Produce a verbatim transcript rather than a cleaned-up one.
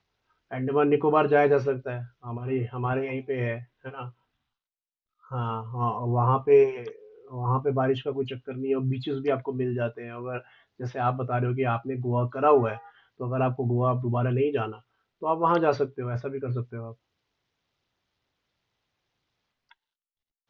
अंडमान निकोबार जाया जा सकता है, हमारी हमारे यहीं पे है है ना। हाँ हाँ, वहाँ पे वहाँ पे बारिश का कोई चक्कर नहीं है, और बीचेस भी आपको मिल जाते हैं। अगर जैसे आप बता रहे हो कि आपने गोवा करा हुआ है, तो अगर आपको गोवा आप दोबारा नहीं जाना, तो आप वहाँ जा सकते हो, ऐसा भी कर सकते हो आप।